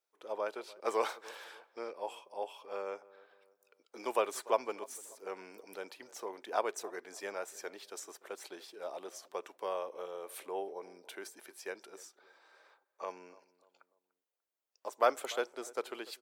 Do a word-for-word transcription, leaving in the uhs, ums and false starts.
arbeitet. Also ne, auch, auch äh, nur weil du Scrum benutzt, ähm, um dein Team zu, die Arbeit zu organisieren, heißt es ja nicht, dass das plötzlich äh, alles super duper äh, flow und höchst effizient ist. Ähm, aus meinem Verständnis natürlich